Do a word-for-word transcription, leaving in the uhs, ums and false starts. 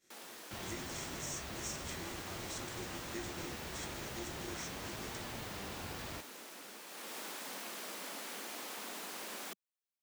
L'édifice est situé au centre de Beverly, sur la rive gauche du Potomac.